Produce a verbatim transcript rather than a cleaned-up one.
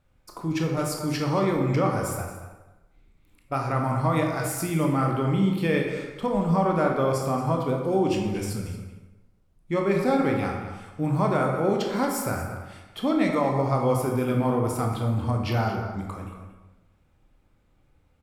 کوچه پس کوچه های اونجا هستن. قهرمان های اصیل و مردمی که تو اونها رو در داستانهات به اوج میرسونی. یا بهتر بگم اونها در اوج هستن، تو نگاه و حواس دل ما رو به سمت اونها جلب میکنی.